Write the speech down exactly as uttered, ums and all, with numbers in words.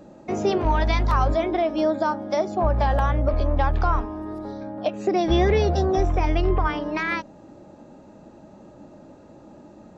You can see more than one thousand reviews of this hotel on booking dot com. Its review rating is seven point nine.